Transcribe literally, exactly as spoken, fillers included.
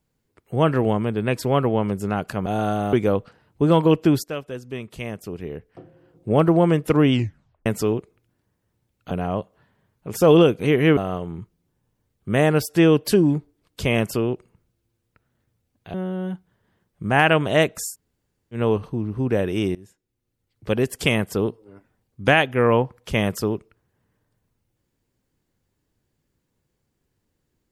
Wonder Woman. The next Wonder Woman's not coming. Uh, here we go. We're going to go through stuff that's been canceled here. Wonder Woman three canceled. And out. So look, here, here. Um, Man of Steel two canceled. Uh, Madam X, you know who who that is, but it's canceled. Yeah. Batgirl canceled.